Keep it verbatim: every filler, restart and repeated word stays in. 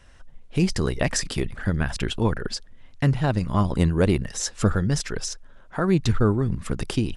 Hastily executing her master's orders, and having all in readiness for her mistress, hurried to her room for the key.